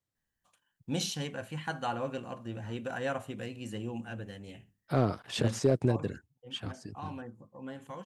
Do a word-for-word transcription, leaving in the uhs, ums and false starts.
مش هيبقى في حد على وجه الارض يبقى هيبقى يعرف يبقى يجي زيهم ابدا يعني. اه ما شخصيات ينفعوش. نادرة. ما- شخصيات اه نادرة. ما ينفع- ما ينفعوش